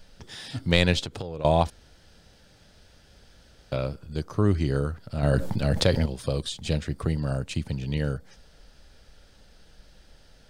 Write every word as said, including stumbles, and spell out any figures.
managed to pull it off. Uh, the crew here, our, our technical folks, Gentry Creamer, our chief engineer,